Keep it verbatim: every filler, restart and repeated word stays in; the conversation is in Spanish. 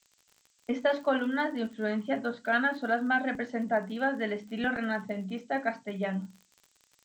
Estas columnas de influencia toscana son las más representativas del estilo renacentista castellano.